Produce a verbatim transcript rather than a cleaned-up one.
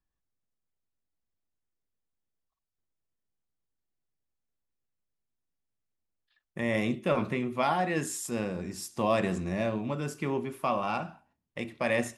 É, então, tem várias ah, histórias, né? Uma das que eu ouvi falar é que parece